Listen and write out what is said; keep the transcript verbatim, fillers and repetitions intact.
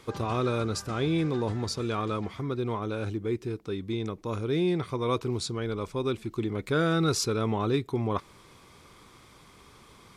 وتعالى نستعين. اللهم صل على محمد وعلى أهل بيته الطيبين الطاهرين. حضرات المستمعين الأفاضل في كل مكان، السلام عليكم ورحمة